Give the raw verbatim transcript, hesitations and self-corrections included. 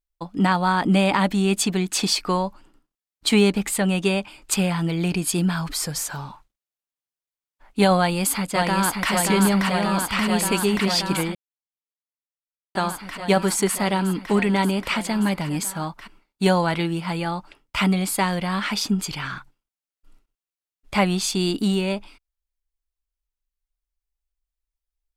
나와 내 아비의 집을 치시고 주의 백성에게 재앙을 내리지 마옵소서. 여호와의 사자가 갓을 명하여 다윗에게 이르시기를 여부스 사람 오르난의 타작마당에서 여호와를 위하여 단을 쌓으라 하신지라. 다윗이 이에